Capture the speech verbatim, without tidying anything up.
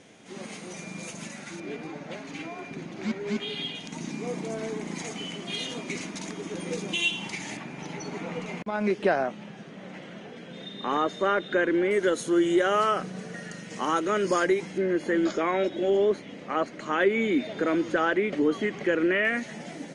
मांगे क्या है? आशा कर्मी, रसोइया, आंगनबाड़ी सेविकाओं को अस्थायी कर्मचारी घोषित करने